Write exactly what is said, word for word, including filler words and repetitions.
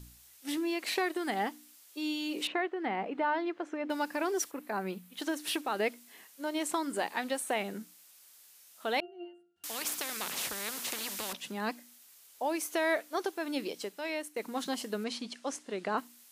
Brzmi jak Chardonnay i Chardonnay idealnie pasuje do makaronu z kurkami. I czy to jest przypadek? No nie sądzę, I'm just saying. Kolejny jest oyster mushroom, czyli boczniak. Oyster, no to pewnie wiecie, to jest, jak można się domyślić, ostryga.